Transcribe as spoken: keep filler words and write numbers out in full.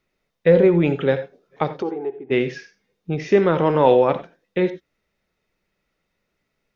Henry Winkler, attore in "Happy Days", insieme a Ron Howard e